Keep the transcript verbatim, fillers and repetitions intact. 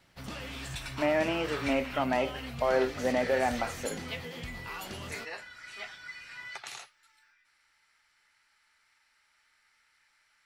Mayonnaise is made from egg, oil, vinegar and mustard.